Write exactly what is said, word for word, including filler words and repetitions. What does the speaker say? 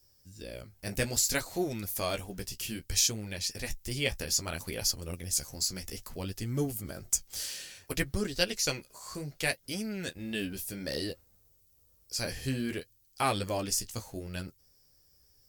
en demonstration för H B T Q-personers rättigheter som arrangeras av en organisation som heter Equality Movement. Och det börjar liksom sjunka in nu för mig så här, hur allvarlig situationen